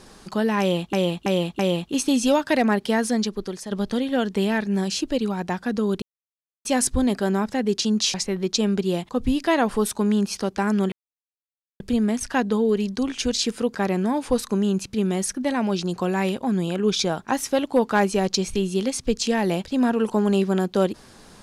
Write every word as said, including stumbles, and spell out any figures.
Nicolae este ziua care marchează începutul sărbătorilor de iarnă și perioada cadourii. Ția spune că în noaptea de cinci șase decembrie, copiii care au fost cuminți tot anul primesc cadouri, dulciuri și fructe, care nu au fost cuminți primesc de la Moș Nicolae o nuielușă. Astfel, cu ocazia acestei zile speciale, primarul Comunei Vânători